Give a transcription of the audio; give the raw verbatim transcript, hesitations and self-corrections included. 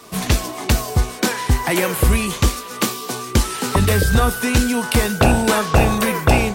I am free, and there's nothing you can do. I've been redeemed.